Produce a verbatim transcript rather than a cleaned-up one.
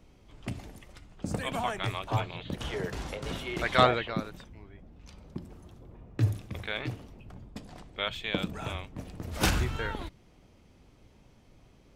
Stay oh, behind fuck, me. Hostage secured. Initiating I got it, I got it. Movie. Okay. Where's she at? No. Right, deep there.